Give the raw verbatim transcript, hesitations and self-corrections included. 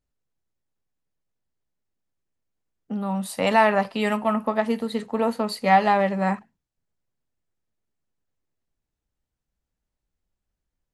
No sé, la verdad es que yo no conozco casi tu círculo social, la verdad.